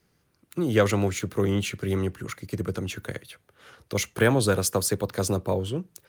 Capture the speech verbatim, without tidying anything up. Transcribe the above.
Я вже мовчу про інші приємні плюшки, які тебе там чекають. Тож прямо зараз став цей подкаст на паузу,